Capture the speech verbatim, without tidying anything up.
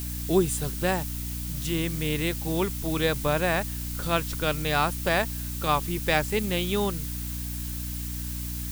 होई सकदा ऐ जे मेरे कोल पूरे ब'रै खर्च करने आस्तै काफी पैसे नेईं होन।